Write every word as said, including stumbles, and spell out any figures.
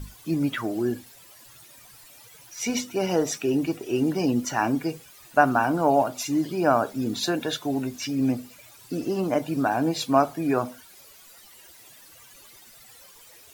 i mit hoved. Sidst jeg havde skænket engle en tanke, var mange år tidligere i en søndagsskoletime i en af de mange småbyer